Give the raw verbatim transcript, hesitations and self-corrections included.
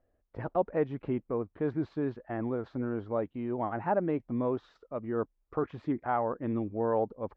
to help educate both businesses and listeners like you on how to make the most of your purchasing power in the world of